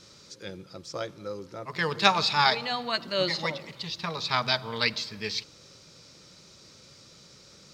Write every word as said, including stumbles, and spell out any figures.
And I'm citing those. Not okay, well, tell us how. We know what those. Okay, wait, just tell us how that relates to this.